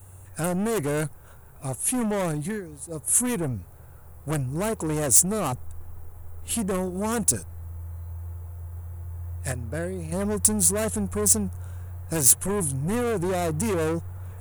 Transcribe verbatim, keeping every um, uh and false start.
Omega a few more years of freedom when likely as not he don't want it. And Barry Hamilton's life in prison has proved nearer the ideal